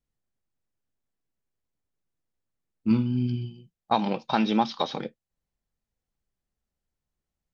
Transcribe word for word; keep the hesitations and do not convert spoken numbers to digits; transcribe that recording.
うーん。あ、もう感じますか、それ？